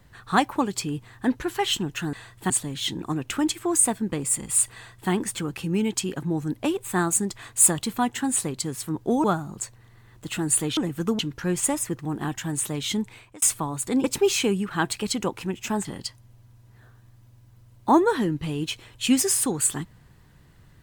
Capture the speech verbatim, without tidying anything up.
high-quality and professional translation on a twenty-four seven basis, thanks to a community of more than eight thousand certified translators from all the world. The translation over the process with one-hour translation is fast, and let me show you how to get a document translated. On the home page, choose a source language.